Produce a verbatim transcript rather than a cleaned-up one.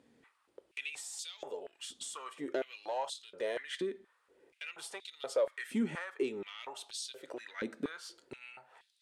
and they sell those. So if you ever lost or damaged it, and I'm just thinking to myself, if you have a model specifically like this,